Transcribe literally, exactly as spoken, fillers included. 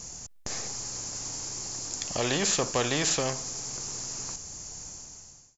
алиса полиса